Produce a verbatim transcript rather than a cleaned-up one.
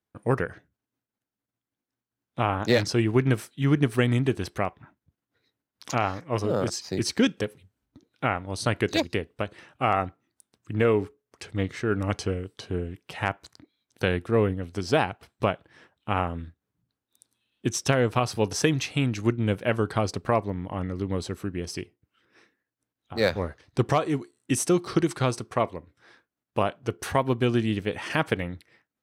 order. Uh, yeah. And so you wouldn't have you wouldn't have ran into this problem. Uh, also, oh, it's it's good that we, um, well, it's not good that yeah. we did, but uh, we know to make sure not to to cap the growing of the zap. But um, it's entirely possible the same change wouldn't have ever caused a problem on Illumos or FreeBSD. Uh, yeah. Or the pro it, it still could have caused a problem, but the probability of it happening